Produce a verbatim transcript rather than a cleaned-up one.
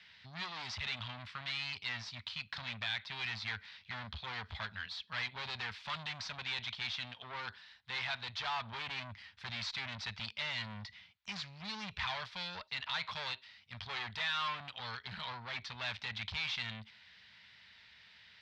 really is hitting home for me is you keep coming back to it is your your employer partners, right? Whether they're funding some of the education or they have the job waiting for these students at the end is really powerful. And I call it employer down or or right to left education.